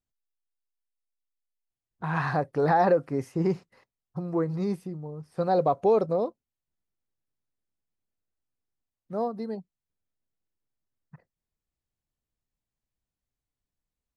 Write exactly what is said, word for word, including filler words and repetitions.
Ah, claro que sí. Son buenísimos. Son al vapor, ¿no? No, dime.